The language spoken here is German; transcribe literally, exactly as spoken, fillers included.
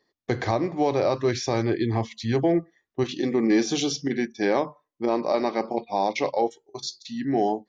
Bekannt wurde er durch seine Inhaftierung durch indonesisches Militär während einer Reportage auf Osttimor.